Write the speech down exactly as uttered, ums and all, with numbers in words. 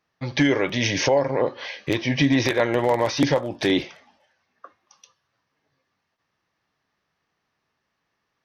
La peinture digiforme est utilisée dans le bois massif abouté.